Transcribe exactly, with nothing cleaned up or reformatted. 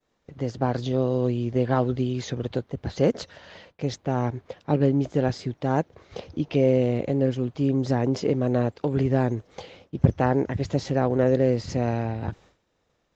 d'esbarjo i de gaudi, sobretot de passeig, que està al bell mig de la ciutat i que en els últims anys hem anat oblidant. I, per tant, aquesta serà una de les eh,